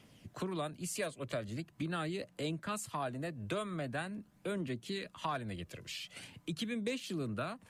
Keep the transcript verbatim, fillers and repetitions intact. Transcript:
kurulan İSİAD Otelcilik binayı enkaz haline dönmeden önceki haline getirmiş. iki bin beş yılında